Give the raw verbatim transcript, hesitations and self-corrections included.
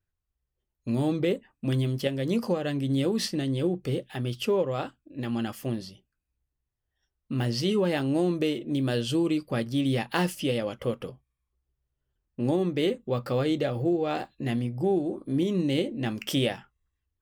Ng'ombe mwenye mchanganyiko wa rangi nyeusi na nyeupe amechorwa na mwanafunzi. Maziwa ya ng'ombe ni mazuri kwa ajili ya afya ya watoto. Ng'ombe wa kawaida huwa na miguu minne na mkia.